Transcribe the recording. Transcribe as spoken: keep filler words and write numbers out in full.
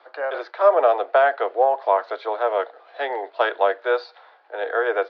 It is common on the back of wall clocks that you'll have a hanging plate like this in an area that's